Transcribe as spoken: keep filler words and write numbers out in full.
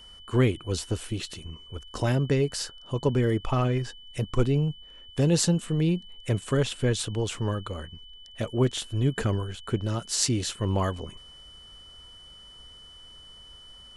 Great was the feasting, with clam bakes, huckleberry pies, and pudding, venison for meat, and fresh vegetables from our garden, at which the newcomers could not cease from marveling.